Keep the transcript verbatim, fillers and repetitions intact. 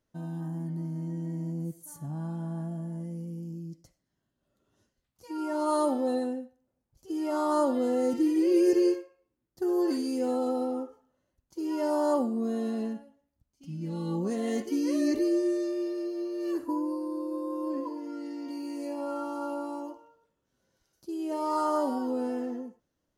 Eine Zeit. Yahweh, Yahweh, diri, tulio, Yahweh, Yahweh, diri, hulio, Yahweh.